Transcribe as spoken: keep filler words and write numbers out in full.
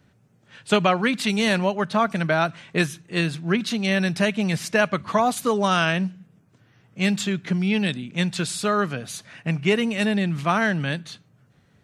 So by reaching in, what we're talking about is, is reaching in and taking a step across the line into community, into service, and getting in an environment